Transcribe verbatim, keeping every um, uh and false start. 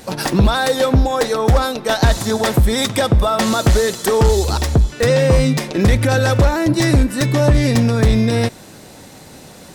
Mayo moyo wanga ati wafika pa mapeto. Hey, ndikala bwanji nziko lino ine.